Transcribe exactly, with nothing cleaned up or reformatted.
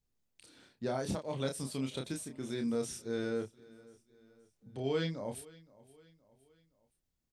Ja, ich habe auch letztens so eine Statistik gesehen, dass äh, Boeing auf